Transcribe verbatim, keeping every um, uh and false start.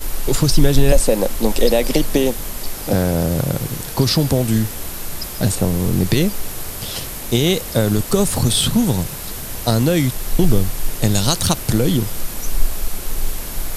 Il faut s'imaginer la scène. Donc elle est agrippée, euh, cochon pendu à son épée, et euh, le coffre s'ouvre, un œil tombe, elle rattrape l'œil,